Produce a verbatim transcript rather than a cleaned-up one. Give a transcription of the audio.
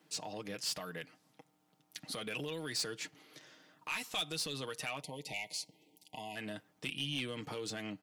all get started. So I did a little research. I thought this was a retaliatory tax on the E U imposing